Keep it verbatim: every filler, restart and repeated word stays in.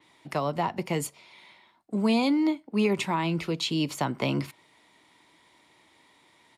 go of that, because when we are trying to achieve something,